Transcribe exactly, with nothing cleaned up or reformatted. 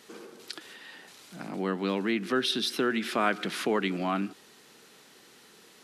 uh, where we'll read verses thirty-five to forty-one.